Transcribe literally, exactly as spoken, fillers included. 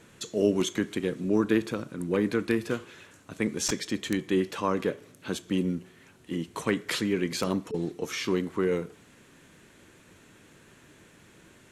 It's always good to get more data and wider data. I think the sixty-two day target has been a quite clear example of showing where